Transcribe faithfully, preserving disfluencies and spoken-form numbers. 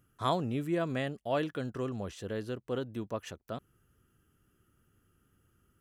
हांव Nivea men oil control moisturiser परत दिवपाक शकतां?